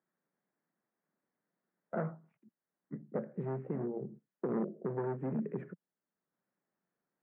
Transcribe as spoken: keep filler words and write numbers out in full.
Ah, bah, j'ai été au, au, au Brésil et je